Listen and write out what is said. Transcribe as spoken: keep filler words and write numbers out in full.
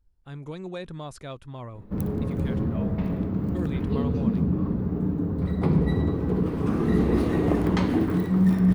I'm going away to Moscow tomorrow, if you care to know. Early tomorrow morning.